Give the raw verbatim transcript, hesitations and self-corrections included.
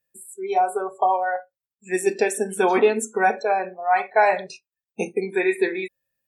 three other of our visitors in the audience, Greta and Marika, and I think that is the reason